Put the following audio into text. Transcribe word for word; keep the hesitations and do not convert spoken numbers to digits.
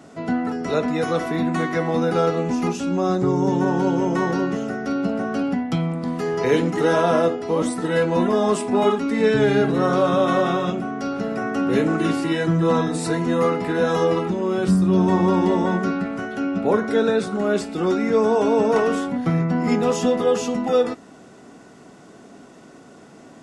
la tierra firme que modelaron sus manos. Entrad, postrémonos por tierra, bendiciendo al Señor Creador nuestro, porque Él es nuestro Dios y nosotros su pueblo.